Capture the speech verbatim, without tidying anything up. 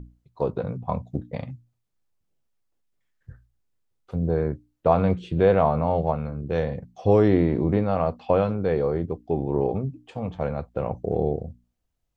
있거든, 방콕에. 근데 나는 기대를 안 하고 갔는데 거의 우리나라 더현대 여의도급으로 엄청 잘 해놨더라고.